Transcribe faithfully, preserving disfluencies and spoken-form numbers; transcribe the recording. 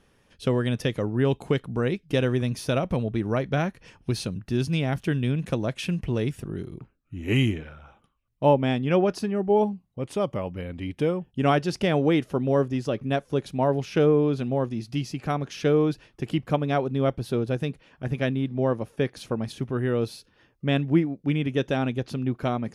So we're going to take a real quick break, get everything set up, and we'll be right back with some Disney Afternoon Collection playthrough. Yeah. Oh, man, you know what's in your bowl? What's up, El Bandito? You know, I just can't wait for more of these like Netflix Marvel shows and more of these D C Comics shows to keep coming out with new episodes. I think I think I need more of a fix for my superheroes. Man, we we need to get down and get some new comics.